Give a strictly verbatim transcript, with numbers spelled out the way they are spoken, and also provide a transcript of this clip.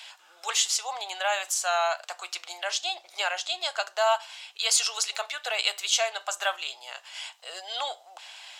Больше всего мне не нравится такой тип дня рождения, дня рождения, когда я сижу возле компьютера и отвечаю на поздравления. Ну,